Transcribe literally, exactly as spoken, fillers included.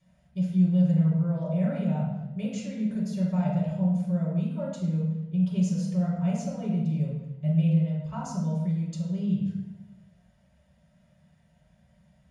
If you live in a rural area, make sure you could survive at home for a week or two in case a storm isolated you and made it impossible for you to leave.